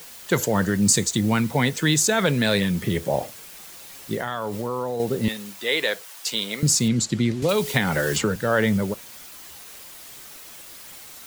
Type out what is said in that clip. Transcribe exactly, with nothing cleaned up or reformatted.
to four hundred sixty-one point three seven million people. The Our World in Data team seems to be low counters regarding the